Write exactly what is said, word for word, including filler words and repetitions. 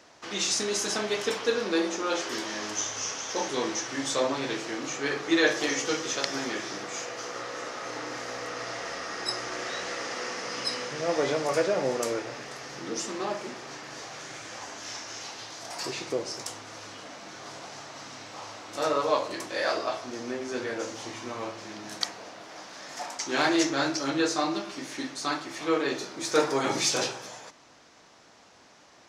Dişisini istesem getirttirdim de hiç uğraşmıyorum yani. Çok zormuş, büyük salma gerekiyormuş ve bir erkeğe üç dört diş atman gerekiyormuş. Ne yapacağım? Bakacağım mı buna böyle? Dursun, ne yapayım? Çeşit olsun. Arada bakıyorum. Ey Allah, ne güzel yaratmışsın, şuna bakayım ya. Yani ben önce sandım ki fil, sanki Florya'ya çıkmışlar, boyamışlar.